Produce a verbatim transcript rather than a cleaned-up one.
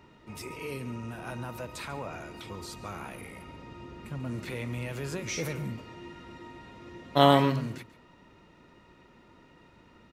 In another tower close by. Come and pay me a visit. Um.